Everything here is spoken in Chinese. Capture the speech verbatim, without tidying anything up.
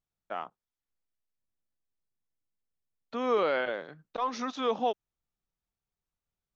呀，对，当时最后